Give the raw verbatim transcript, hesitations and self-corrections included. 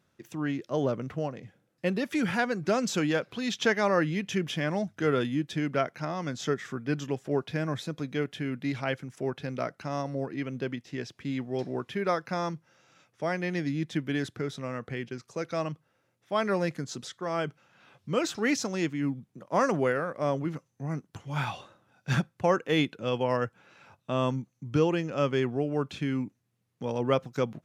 three eleven twenty. And if you haven't done so yet, please check out our YouTube channel. Go to youtube dot com and search for Digital four ten, or simply go to D four ten dot com or even W T S P World War Two dot com. Find any of the YouTube videos posted on our pages, click on them, find our link, and subscribe. Most recently, if you aren't aware, uh, we've run, wow, part eight of our um, building of a World War Two, well, a replica